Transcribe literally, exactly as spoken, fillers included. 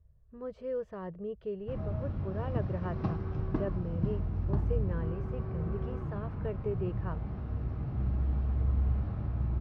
मुझे उस आदमी के लिए बहुत बुरा लग रहा था जब मैंने उसे नाले से गंदगी साफ करते देखा।